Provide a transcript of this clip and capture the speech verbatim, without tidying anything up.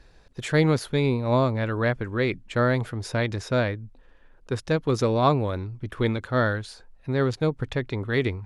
The train was swinging along at a rapid rate, jarring from side to side. The step was a long one between the cars, and there was no protecting grating.